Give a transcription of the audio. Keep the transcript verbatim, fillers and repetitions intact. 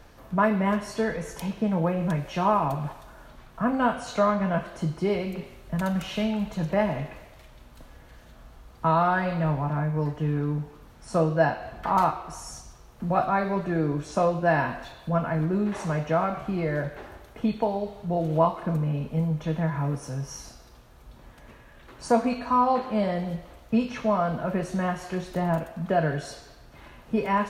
My master is taking away my job. I'm not strong enough to dig, and I'm ashamed to beg. I know what I will do, so that uh, what I will do so that when I lose my job here, people will welcome me into their houses. So he called in each one of his master's debtors. He asked